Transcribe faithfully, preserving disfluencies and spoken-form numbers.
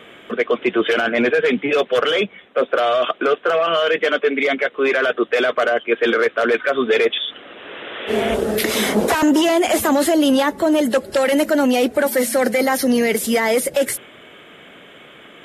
Constitucional. En ese sentido, por ley, los, traba- los trabajadores ya no tendrían que acudir a la tutela para que se les restablezca sus derechos. También estamos en línea con el doctor en Economía y profesor de las universidades ex